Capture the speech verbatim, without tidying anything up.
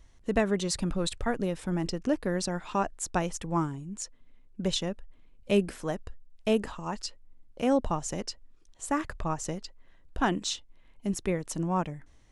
The beverages composed partly of fermented liquors are hot spiced wines, bishop, egg flip, egg hot, ale posset, sack posset, punch, and spirits and water.